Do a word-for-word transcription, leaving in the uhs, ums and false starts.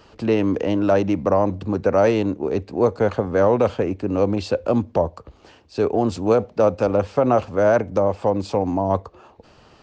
klem en lei die brandmoedery en het ook 'n geweldige ekonomiese impak. So ons hoop dat hulle vinnig werk daarvan sal maak